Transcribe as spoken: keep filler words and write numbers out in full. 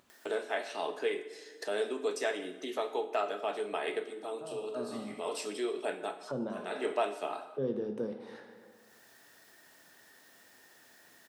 可能还好，可以，可能如果家里地方够大的话，就买一个乒乓桌，嗯、但是羽毛球就很难，很难，很难有办法。对对对。